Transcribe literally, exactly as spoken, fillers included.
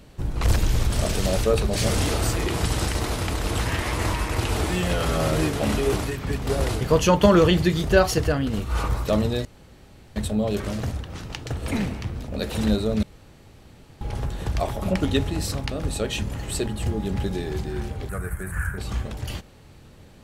Ah, c'est dans la face, attention. Et quand tu entends le riff de guitare, c'est terminé. Terminé. Les mecs sont morts, il y a plein. On a clean la zone. Alors par contre le gameplay est sympa, mais c'est vrai que je suis plus habitué au gameplay des, des, des F P S classiques.